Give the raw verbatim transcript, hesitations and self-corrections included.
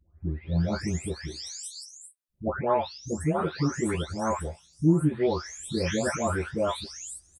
and nineteen fifty. McCall, McCall appreciated the powerful, sleazy voice to identify herself